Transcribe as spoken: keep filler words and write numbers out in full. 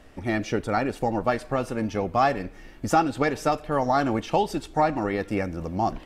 New Hampshire tonight is former Vice President Joe Biden. He's on his way to South Carolina, which holds its primary at the end of the month.